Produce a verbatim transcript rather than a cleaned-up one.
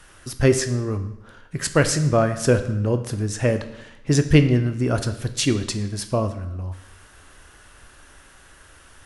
was pacing the room, expressing by certain nods of his head his opinion of the utter fatuity of his father-in-law.